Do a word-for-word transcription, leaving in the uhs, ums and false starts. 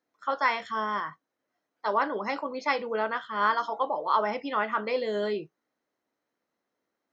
เข้าใจค่ะ แต่ว่าหนูให้คุณวิชัยดูแล้วนะคะ แล้วเขาก็บอกว่าเอาไว้ให้พี่น้อยทำได้เลย